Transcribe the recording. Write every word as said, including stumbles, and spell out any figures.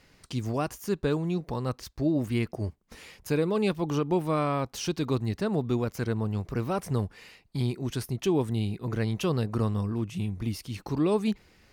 Władcy pełnił ponad pół wieku. Ceremonia pogrzebowa trzy tygodnie temu była ceremonią prywatną i uczestniczyło w niej ograniczone grono ludzi bliskich królowi,